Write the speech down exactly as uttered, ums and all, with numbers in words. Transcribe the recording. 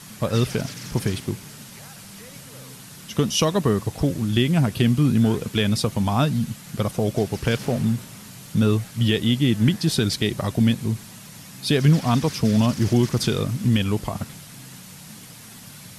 og adfærd på Facebook. Skønt Zuckerberg og co. længe har kæmpet imod at blande sig for meget i, hvad der foregår på platformen, med "vi er ikke et medieselskab"-argumentet, ser vi nu andre toner i hovedkvarteret i Menlo Park.